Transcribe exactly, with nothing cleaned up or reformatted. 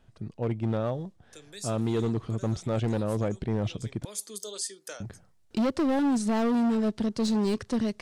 ten originál a my jednoducho sa tam snažíme naozaj prinášať taký... Je to veľmi zaujímavé, pretože niektoré